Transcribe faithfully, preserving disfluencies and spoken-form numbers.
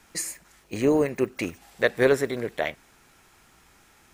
is u into t, that velocity into time.